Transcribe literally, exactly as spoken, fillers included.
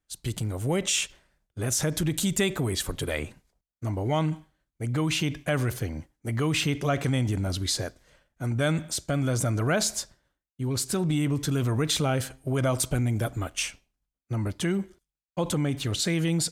Speaking of which, let's head to the key takeaways for today. Number one, negotiate everything. Negotiate like an Indian, as we said, and then spend less than the rest. You will still be able to live a rich life without spending that much. Number two, automate your savings